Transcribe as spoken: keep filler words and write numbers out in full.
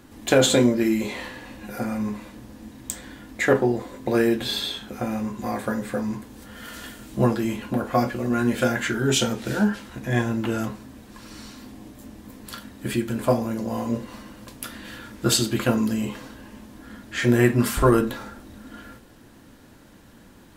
testing the um, triple blade um, offering from one of the more popular manufacturers out there, and uh, if you've been following along, this has become the Schadenfreude